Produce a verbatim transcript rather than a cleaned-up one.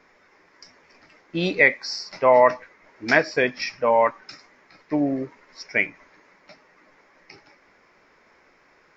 ex.message.toString